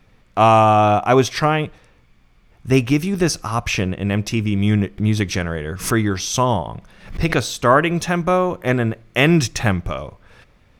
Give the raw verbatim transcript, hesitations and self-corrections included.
Uh, I was trying. They give you this option in M T V mu- Music Generator for your song. Pick a starting tempo and an end tempo.